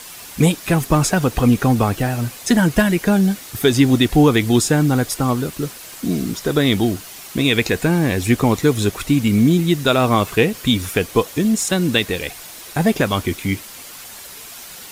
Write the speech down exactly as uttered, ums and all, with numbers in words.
Mais quand vous pensez à votre premier compte bancaire, tu sais, dans le temps à l'école, là, vous faisiez vos dépôts avec vos scènes dans la petite enveloppe. Là. Hum, c'était bien beau. Mais avec le temps, ce vieux compte-là vous a coûté des milliers de dollars en frais, puis vous ne faites pas une scène d'intérêt. Avec la Banque Q,